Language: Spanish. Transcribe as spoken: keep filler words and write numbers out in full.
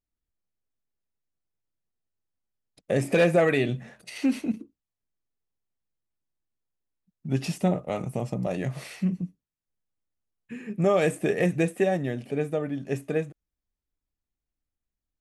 Es tres de abril. De hecho, está... bueno, estamos en mayo. No, este es de este año, el tres de abril. Es tres